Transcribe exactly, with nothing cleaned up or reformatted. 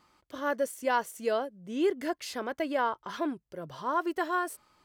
उत्पादस्यास्य दीर्घक्षमतया अहं प्रभावितः अस्मि।